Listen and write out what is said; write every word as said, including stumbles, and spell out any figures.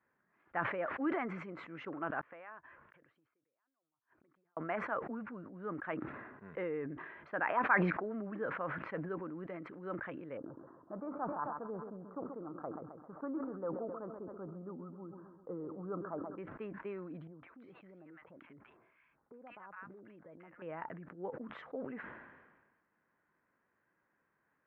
Der er færre uddannelsesinstitutioner, der er færre, kan du sige, C V R-numre, men de har jo masser af udbud ude omkring. Mm. Øhm, så der er faktisk gode muligheder for at tage videregående uddannelse ude omkring i landet. Men det så sagt, så vil jeg sige to ting omkring det. Selvfølgelig kan vi lave god kvalitet på et lille udbud øh, ude omkring. Det, det, det er jo idioti, at man ikke kan det. Det, der bare er problemet i Danmark, det er, at vi bruger utrolig